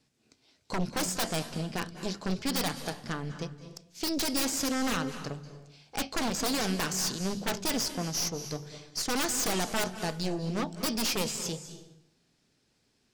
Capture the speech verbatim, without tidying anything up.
Con questa tecnica il computer attaccante finge di essere un altro. È come se io andassi in un quartiere sconosciuto, suonassi alla porta di uno e dicessi: